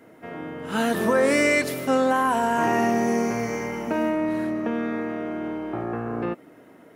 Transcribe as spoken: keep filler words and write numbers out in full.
I'd wait for life.